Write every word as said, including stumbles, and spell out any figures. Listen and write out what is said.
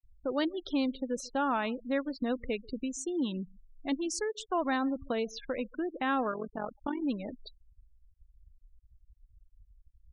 But when he came to the sty, there was no pig to be seen, and he searched all round the place for a good hour without finding it.